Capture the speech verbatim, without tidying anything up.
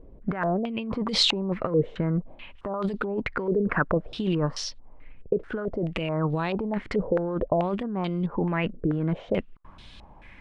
Down and into the stream of ocean fell the great golden cup of Helios. It floated there wide enough to hold all the men who might be in a ship.